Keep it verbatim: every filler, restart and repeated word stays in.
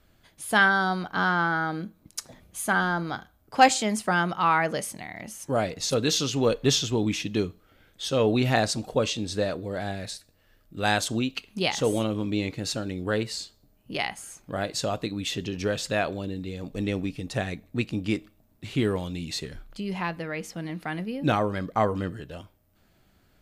some um, some questions from our listeners. Right. So this is what this is what we should do. So we had some questions that were asked last week. Yes. So one of them being concerning race. Yes. Right. So I think we should address that one, and then and then we can tag. We can get here on these here. Do you have the race one in front of you? No, I remember. I remember it though.